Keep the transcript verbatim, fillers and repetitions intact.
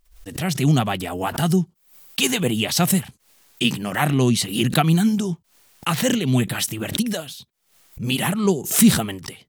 detrás de una valla o atado, ¿qué deberías hacer? ¿Ignorarlo y seguir caminando? ¿Hacerle muecas divertidas? ¿Mirarlo fijamente?